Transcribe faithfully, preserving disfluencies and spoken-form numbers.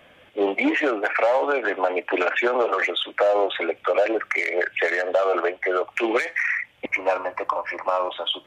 indicios de fraude, de manipulación de los resultados electorales que se habían dado el veinte de octubre y finalmente confirmados a su